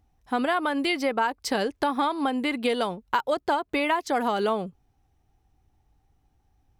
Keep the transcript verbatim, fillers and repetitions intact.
हमरा मन्दिर जयबाक छल तँ हम मन्दिर गेलहुँ आ ओतय पेड़ा चढ़ौलहुँ।